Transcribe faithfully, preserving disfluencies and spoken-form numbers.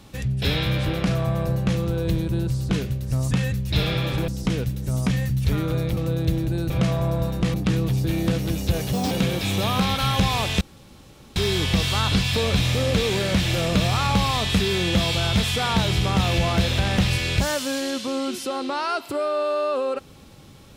Changing on the latest sitcom. Changing sitcom. Feeling latest on the guilty every second it's on. I want to put my foot through the window. I want to romanticize my white angst. Heavy boots on my throat.